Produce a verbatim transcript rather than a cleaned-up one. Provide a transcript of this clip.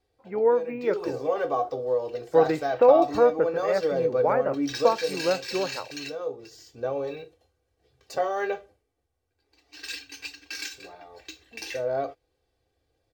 your vehicle do is learn about the world. In for fact, the that sole purpose of asking already, you why the fuck you left your house. Who knows? Knowing. Turn. Wow. Shut up.